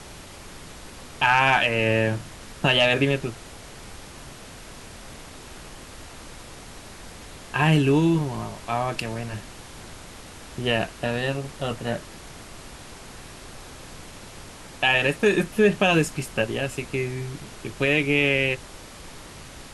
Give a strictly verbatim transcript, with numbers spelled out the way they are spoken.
Ah, eh... No, ya, a ver, dime tú. Ah, el humo. Ah, qué buena. Ya, a ver, otra. A ver, este, este es para despistar, ¿ya? Así que puede que